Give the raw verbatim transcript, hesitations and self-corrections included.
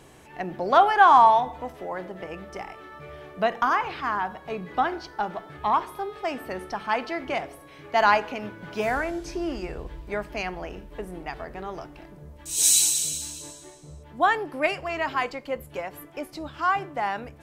and blow it all before the big day. But I have a bunch of awesome places to hide your gifts that I can guarantee you your family is never gonna look in. One great way to hide your kids' gifts is to hide them